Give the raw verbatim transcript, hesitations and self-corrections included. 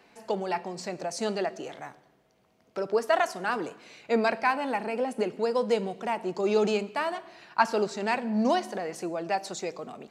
como la concentración de la tierra. Propuesta razonable, enmarcada en las reglas del juego democrático y orientada a solucionar nuestra desigualdad socioeconómica.